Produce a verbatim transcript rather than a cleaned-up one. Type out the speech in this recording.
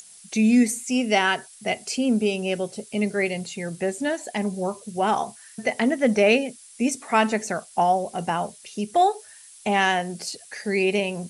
do you see that that team being able to integrate into your business and work well? At the end of the day, these projects are all about people and creating